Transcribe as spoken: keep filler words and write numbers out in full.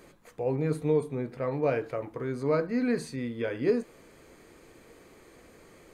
Вполне сносные трамваи там производились, и я ездил.